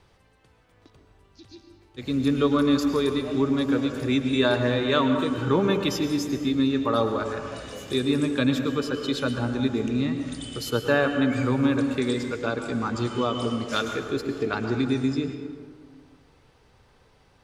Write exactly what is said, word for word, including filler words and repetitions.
लेकिन जिन लोगों ने इसको यदि पूर्व में कभी खरीद लिया है या उनके घरों में किसी भी स्थिति में ये पड़ा हुआ है, तो यदि हमें कनिष्क को सच्ची श्रद्धांजलि देनी है तो स्वतः अपने घरों में रखे गए इस प्रकार के मांझे को आप लोग निकाल कर तो इसकी तिलांजलि दे दीजिए।